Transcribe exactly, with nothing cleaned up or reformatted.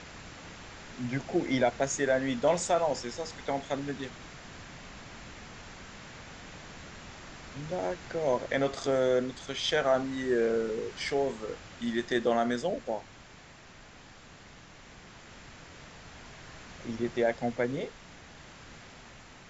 Du coup, il a passé la nuit dans le salon, c'est ça ce que tu es en train de me dire? D'accord. Et notre, euh, notre cher ami euh, Chauve, il était dans la maison ou pas? Il était accompagné?